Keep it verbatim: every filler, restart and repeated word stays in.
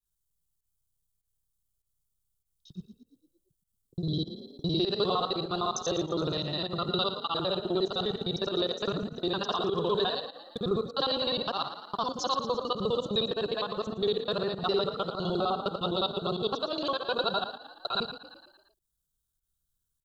ये तो आप एकदम आप सही बोल रहे हैं। मतलब अगर कोई सा भी टीचर लेक्चर देना चालू हो गया फिर रुकता ही नहीं था। हम सब लोग सब दोस्त मिल करके आपस में वेट कर रहे थे खत्म होगा खत्म होगा खत्म होगा खत्म नहीं हो रहा था।